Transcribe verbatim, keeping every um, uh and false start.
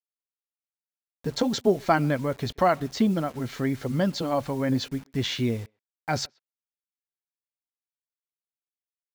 The TalkSport Fan Network is proudly teaming up with Free for Mental Health Awareness Week this year. As